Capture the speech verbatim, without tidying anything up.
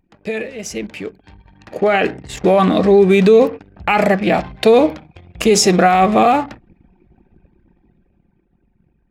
Per esempio quel suono ruvido, arrabbiato, che sembrava